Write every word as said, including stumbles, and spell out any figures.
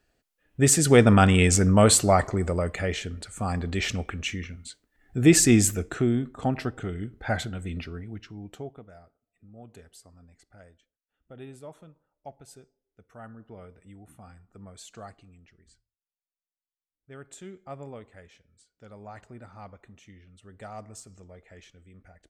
This is where the money is and most likely the location to find additional contusions. This is the coup contra coup pattern of injury, which we will talk about in more depth on the next page, but it is often opposite the primary blow that you will find the most striking injuries. There are two other locations that are likely to harbour contusions regardless of the location of impact,